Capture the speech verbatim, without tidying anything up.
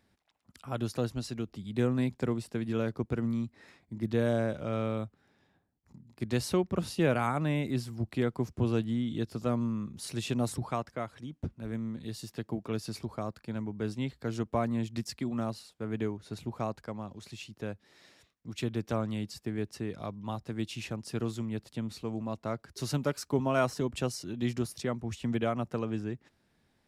A dostali jsme se do té jídelny, kterou vy jste viděli jako první, kde, uh, kde jsou prostě rány i zvuky jako v pozadí. Je to tam slyšet na sluchátkách líp. Nevím, jestli jste koukali se sluchátky nebo bez nich. Každopádně vždycky u nás ve videu se sluchátkama uslyšíte určitě detailnějc ty věci a máte větší šanci rozumět těm slovům a tak. Co jsem tak zkoumal, já si občas, když dostříhám, pouštím videa na televizi